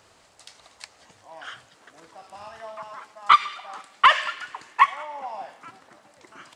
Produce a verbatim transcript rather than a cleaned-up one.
Muista paljon laittaa.